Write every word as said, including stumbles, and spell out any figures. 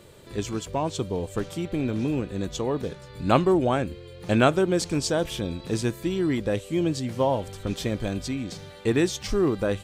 is responsible for keeping the moon in its orbit? Number one. Another misconception is a theory that humans evolved from chimpanzees. It is true that